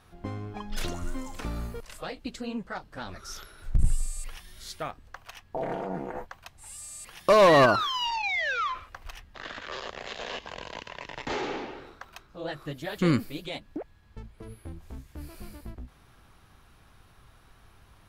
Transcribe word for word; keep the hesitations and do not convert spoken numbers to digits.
Fight between prop comics. Stop. Ugh. Let the judging hmm. begin.